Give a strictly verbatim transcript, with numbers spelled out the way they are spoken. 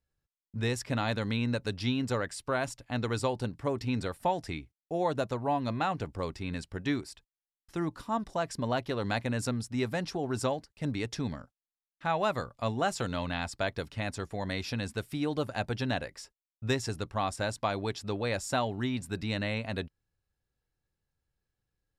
This can either mean that the genes are expressed and the resultant proteins are faulty, or that the wrong amount of protein is produced. Through complex molecular mechanisms, the eventual result can be a tumor. However, a lesser-known aspect of cancer formation is the field of epigenetics. This is the process by which the way a cell reads the D N A and a